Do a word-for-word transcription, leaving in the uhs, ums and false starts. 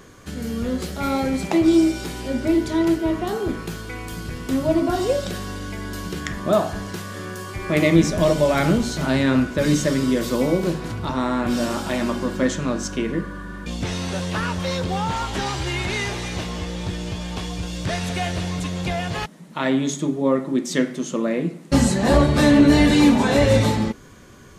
I was uh, spending a great time with my family. And what about you? Well, my name is Otto Bolanus. I am thirty-seven years old and uh, I am a professional skater. I used to work with Cirque du Soleil.